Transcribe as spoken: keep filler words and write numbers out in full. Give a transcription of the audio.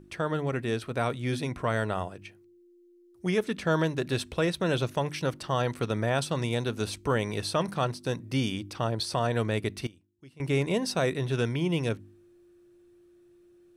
determine what it is without using prior knowledge. We have determined that displacement as a function of time for the mass on the end of the spring is some constant d times sine omega t. We can gain insight into the meaning of